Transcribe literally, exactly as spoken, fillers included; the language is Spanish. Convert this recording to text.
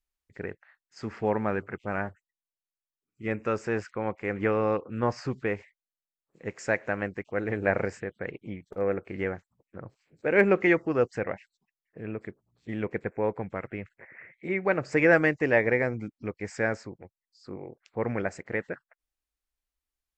secreta, su forma de preparar. Y entonces como que yo no supe exactamente cuál es la receta y, y todo lo que lleva, ¿no? Pero es lo que yo pude observar, es lo que, y lo que te puedo compartir. Y bueno, seguidamente le agregan lo que sea su, su fórmula secreta